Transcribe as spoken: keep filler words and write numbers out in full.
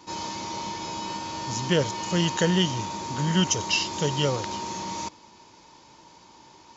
сбер твои коллеги глючат что делать